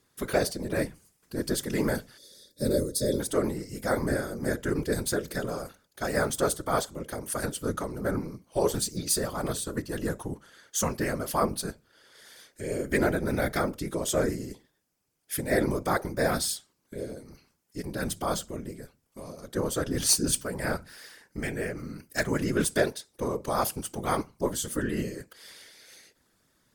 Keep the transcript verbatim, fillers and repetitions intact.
for Christian i dag. Det, det skal lige med. Han er jo i talende stund i, i gang med, med at dømme det, han selv kalder karrierens største basketballkamp for hans vedkommende mellem Horsens I C og Randers, så vidt jeg lige har kunne sondere mig frem til. Øh, vinder den her kamp, de går så i finalen mod Bakken Bears øh, i den danske basketballliga. Og det var så et lille sidespring her. Men øh, er du alligevel spændt på, på aftens program, hvor vi selvfølgelig